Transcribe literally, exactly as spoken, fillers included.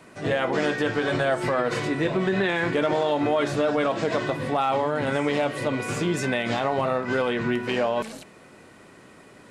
Yeah, we're gonna dip it in there first. You dip them in there. Get them a little moist so that way it'll pick up the flour. And then we have some seasoning. I don't want to really reveal.